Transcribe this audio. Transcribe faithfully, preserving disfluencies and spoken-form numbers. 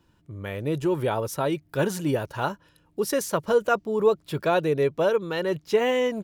मैंने जो व्यावसायिक कर्ज लिया था, उसे सफलतापूर्वक चुका देने पर मैंने चैन